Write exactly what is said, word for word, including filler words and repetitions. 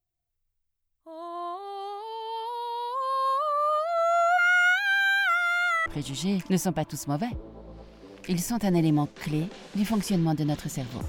Les préjugés ne sont pas tous mauvais. Ils sont un élément clé du fonctionnement de notre cerveau.